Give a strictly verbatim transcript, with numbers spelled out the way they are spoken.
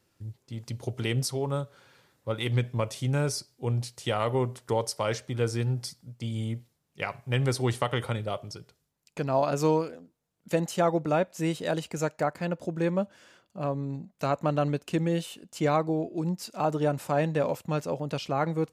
die, die Problemzone, weil eben mit Martinez und Thiago dort zwei Spieler sind, die, ja, nennen wir es ruhig, Wackelkandidaten sind. Genau, also wenn Thiago bleibt, sehe ich ehrlich gesagt gar keine Probleme. Ähm, da hat man dann mit Kimmich, Thiago und Adrian Fein, der oftmals auch unterschlagen wird,